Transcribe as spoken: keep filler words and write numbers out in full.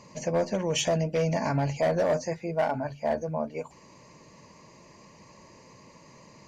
ارتباط روشنی بین عملکرد عاطفی و عملکرد مالی